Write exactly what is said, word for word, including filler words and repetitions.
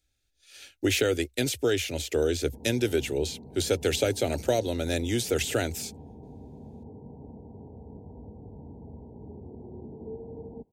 We share the inspirational stories of individuals who set their sights on a problem and then use their strengths